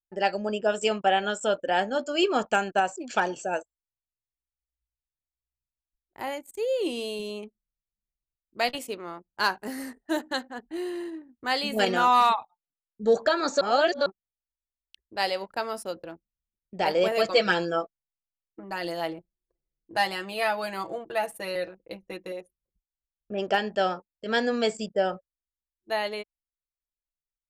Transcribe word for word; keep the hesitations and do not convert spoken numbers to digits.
de la comunicación para nosotras. No tuvimos tantas falsas. Ah, sí. Malísimo. Ah. Malísimo. Bueno, buscamos otro. Dale, buscamos otro. Dale, después, después te mando. Dale, dale. Dale, amiga, bueno, un placer este test. Me encantó. Te mando un besito. Dale.